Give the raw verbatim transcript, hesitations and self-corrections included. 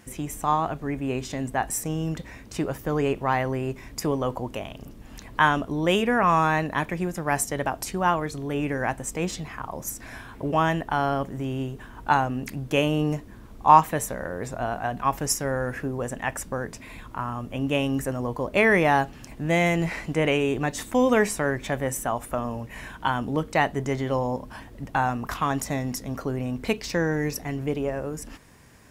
He saw abbreviations that seemed to affiliate Riley to a local gang. Um, later on, after he was arrested, about two hours later at the station house, one of the um, gang officers, uh, an officer who was an expert um, in gangs in the local area, then did a much fuller search of his cell phone, um, looked at the digital um, content, including pictures and videos.